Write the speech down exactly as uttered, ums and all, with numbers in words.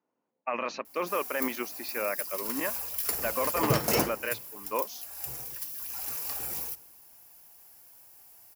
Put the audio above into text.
Els receptors del Premi Justícia de Catalunya, d'acord amb l'article tres punt dos,